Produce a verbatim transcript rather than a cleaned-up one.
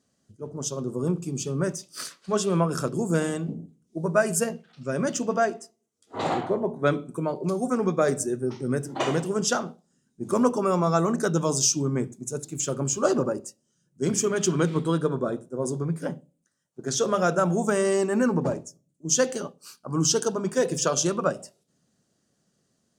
לא כמו שאר הדברים, כי שבאמת, כמו שאמר אחד, ראובן הוא בבית זה, והאמת שהוא בבית. כלומר, הוא אומר, ראובן הוא בבית זה, ובאמת באמת ראובן שם. וכל מקום אמרה, לא נקרא דבר זה שהוא אמת, מצד כפשר גם שהוא לא יהיה בבית. ואם שהוא אמת שהוא באמת באותו רגע בבית, הדבר זה במקרה. וכאשר אמר האדם, ראובן איננו בבית. הוא שקר, אבל הוא שקר במקרה, כפשר שיהיה בבית.